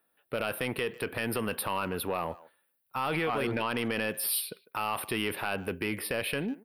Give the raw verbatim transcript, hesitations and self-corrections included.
but I think it depends on the time as well. Arguably ninety minutes after you've had the big session